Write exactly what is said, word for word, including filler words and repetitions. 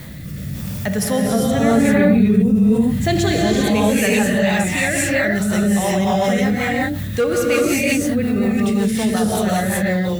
At the Soul Health Center, we review essentially all the spaces that have glass here on this like all-in plan. Those spaces would move to the Soul Health Center